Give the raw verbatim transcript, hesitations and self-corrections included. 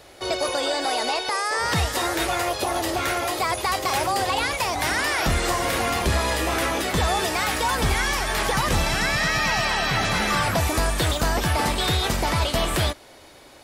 ってこと言うのやめたい。だったら誰も羨んでない。興味ない興味ない興味ない。僕も君も一人隣で